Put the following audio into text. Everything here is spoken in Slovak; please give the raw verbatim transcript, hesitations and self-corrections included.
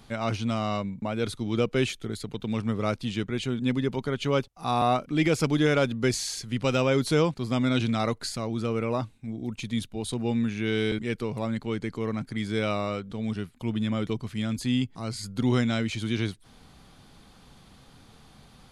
až na maďarskú Budapešť, ktoré sa potom môžeme vrátiť, že prečo nebude pokračovať. A liga sa bude hrať bez vypadávajúceho, to znamená, že na rok sa uzavrela určitým spôsobom, že je to hlavne kvôli tej koronakríze a tomu, že kluby nemajú toľko financií. A z druhej najvyššej súťaže